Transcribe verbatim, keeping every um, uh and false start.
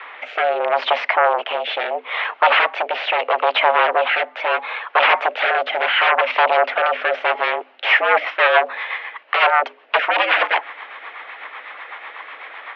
saying was just communication. We had to be straight with each other. We had to we had to tell each other how we're feeling twenty-four seven, truthful. And if we didn't have that